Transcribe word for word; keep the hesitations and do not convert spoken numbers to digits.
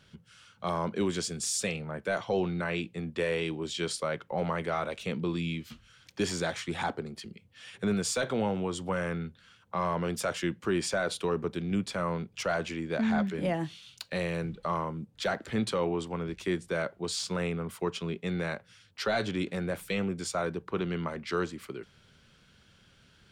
Um, it was just insane. Like that whole night and day was just like, oh my God, I can't believe this is actually happening to me. And then the second one was when, um, I mean, it's actually a pretty sad story, but the Newtown tragedy that mm, happened. Yeah. And um, Jack Pinto was one of the kids that was slain, unfortunately, in that tragedy. And that family decided to put him in my jersey for their...